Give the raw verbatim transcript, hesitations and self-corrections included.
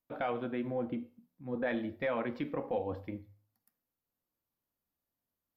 a causa dei molti modelli teorici proposti.